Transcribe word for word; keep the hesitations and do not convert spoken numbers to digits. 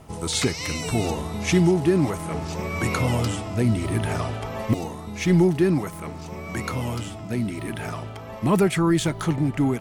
The sick and poor, she moved in with them because they needed help. More, she moved in with them because they needed help. Mother Teresa couldn't do it